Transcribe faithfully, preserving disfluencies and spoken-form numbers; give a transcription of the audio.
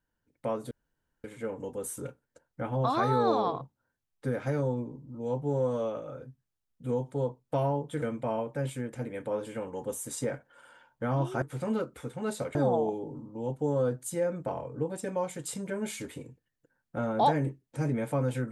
包的就就是这种萝卜丝，然后还有，哦，对，还有萝卜萝卜包，这种包，但是它里面包的是这种萝卜丝馅，然后还普通的普通的小还哦，有萝卜煎包，萝卜煎包是清蒸食品，嗯、但哦，是它里面放的是。